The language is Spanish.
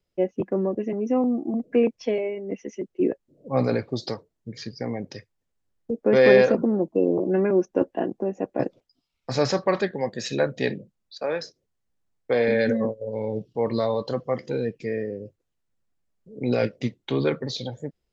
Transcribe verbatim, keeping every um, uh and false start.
Y así como que se me hizo un, un cliché en ese sentido. Ándale, justo, exactamente. Y pues por eso Pero, como que no me gustó tanto esa parte. o sea, esa parte como que sí la entiendo, ¿sabes? Ujú. Pero por la otra parte de que la actitud del personaje